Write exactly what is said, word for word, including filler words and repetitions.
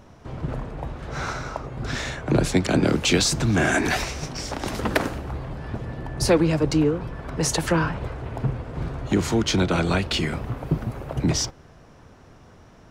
And I think I know just the man. So we have a deal, Mister Frye? You're fortunate I like you, Miss